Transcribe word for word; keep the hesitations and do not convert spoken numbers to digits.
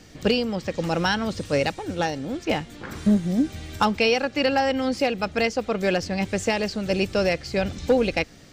primo, usted como hermano, usted puede ir a poner la denuncia. Uh-huh. Aunque ella retire la denuncia, él va preso por violación especial, es un delito de acción pública.